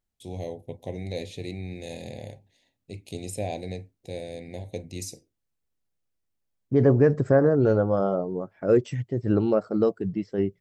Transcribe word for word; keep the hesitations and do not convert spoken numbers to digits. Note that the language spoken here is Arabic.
وفي القرن العشرين آه، الكنيسة أعلنت آه، إنها قديسة. ايه ده بجد؟ فعلا انا ما ما حاولتش حته اللي هم خلوها قديسه دي.